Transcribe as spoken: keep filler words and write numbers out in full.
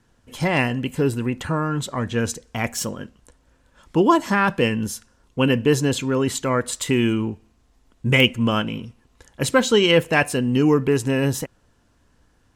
It can, because the returns are just excellent. But what happens when a business really starts to make money, especially if that's a newer business?